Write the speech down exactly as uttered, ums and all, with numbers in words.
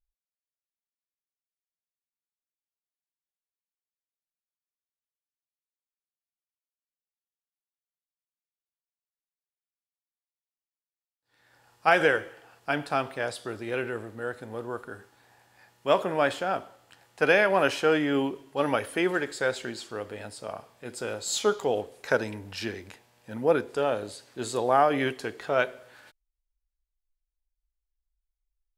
Hi there, I'm Tom Casper, the editor of American Woodworker. Welcome to my shop. Today I want to show you one of my favorite accessories for a bandsaw. It's a circle cutting jig, and what it does is allow you to cut